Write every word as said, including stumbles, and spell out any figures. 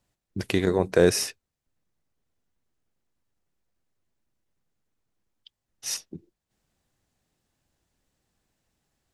Do que que acontece?